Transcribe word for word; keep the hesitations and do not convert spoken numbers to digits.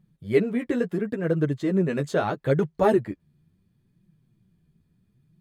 என் வீட்டுல திருட்டு நடந்துடுச்சேன்னு நினைச்சா கடுப்பா இருக்கு.